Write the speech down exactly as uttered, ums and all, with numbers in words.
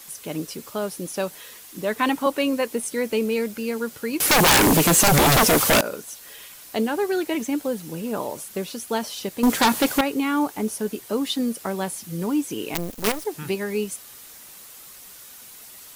it's getting too close. And so they're kind of hoping that this year they may be a reprieve for them because some beaches are closed. Another really good example is Wales. There's just less shipping traffic right now, and so the oceans are less noisy. And whales are very